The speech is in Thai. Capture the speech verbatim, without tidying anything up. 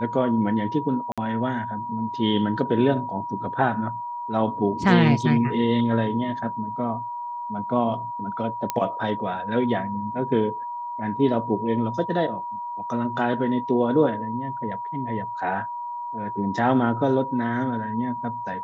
แล้วก็เหมือนอย่างที่คุณออยว่าครับบางทีมันก็เป็นเรื่องของสุขภาพเนาะเราปลูกใช่เองกินเอใช่ค่ะงอะไรเงี้ยครับมันก็มันก็มันก็จะปลอดภัยกว่าแล้วอย่างหนึ่งก็คือการที่เราปลูกเองเราก็จะได้ออกออกกำลังกายไปในตัวด้วยอะไรเงี้ยขยับแข้งขยับขาเออตื่นเช้ามาก็รดน้ำอะไรเงี้ยครับใส่